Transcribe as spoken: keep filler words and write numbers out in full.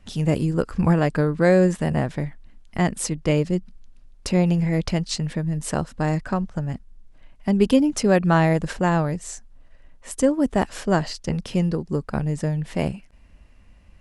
that you look more like a rose than ever," answered David, turning her attention from himself by a compliment, and beginning to admire the flowers, still with that flushed and kindled look on his own face.